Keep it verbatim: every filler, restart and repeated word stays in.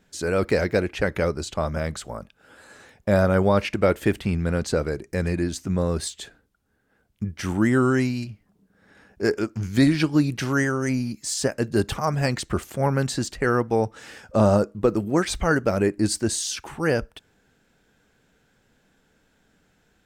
said, okay, I got to check out this Tom Hanks one. And I watched about fifteen minutes of it, and it is the most dreary, uh, visually dreary. The Tom Hanks performance is terrible. Uh, but the worst part about it is the script